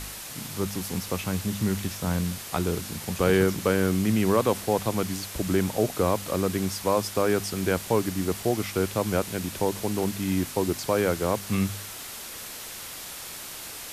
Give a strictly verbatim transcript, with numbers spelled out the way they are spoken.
wird es uns wahrscheinlich nicht möglich sein, alle Synchronsprecher. Bei, bei Mimi Rutherford haben wir dieses Problem auch gehabt, allerdings war es da jetzt in der Folge, die wir vorgestellt haben, wir hatten ja die Talkrunde und die Folge zwei ja gehabt, hm.